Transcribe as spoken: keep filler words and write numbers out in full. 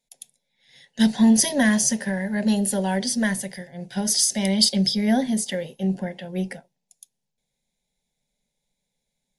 The Ponce Massacre remains the largest massacre in post-Spanish imperial history in Puerto Rico.